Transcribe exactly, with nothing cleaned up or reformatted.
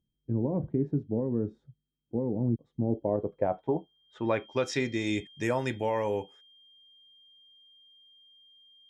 In a lot of cases, borrowers borrow only a small part of capital. So like, let's say they, they only borrow